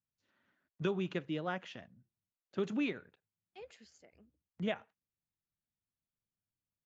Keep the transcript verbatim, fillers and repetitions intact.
the week of the election. So it's weird. Interesting. Yeah.